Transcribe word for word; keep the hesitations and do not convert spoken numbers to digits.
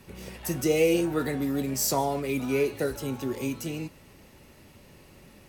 Today we're going to be reading Psalm eighty-eight, thirteen through eighteen.